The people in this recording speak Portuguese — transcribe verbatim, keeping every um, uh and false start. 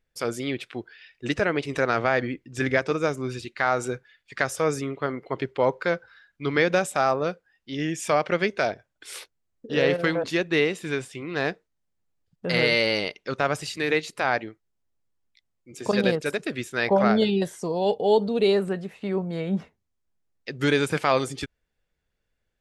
sozinho, tipo, literalmente entrar na vibe, desligar todas as luzes de casa, ficar sozinho com a, com a pipoca no meio da sala e só aproveitar. E aí foi um É, dia desses, assim, né? aham. É, eu tava assistindo Hereditário. Não sei se você já deve, já Conheço. deve ter visto, né? Claro. Conheço. Ô, ô dureza de filme, hein? Dureza você fala no sentido.